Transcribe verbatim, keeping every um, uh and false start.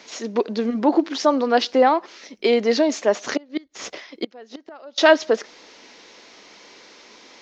c'est bo- devenu beaucoup plus simple d'en acheter un et des gens ils se lassent très vite, ils passent vite à autre chose parce que